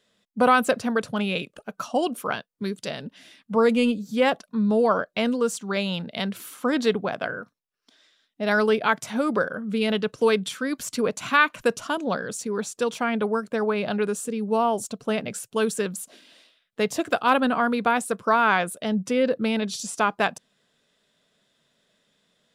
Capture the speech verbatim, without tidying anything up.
But on September twenty-eighth, a cold front moved in, bringing yet more endless rain and frigid weather. In early October, Vienna deployed troops to attack the tunnelers who were still trying to work their way under the city walls to plant explosives. They took the Ottoman army by surprise and did manage to stop that.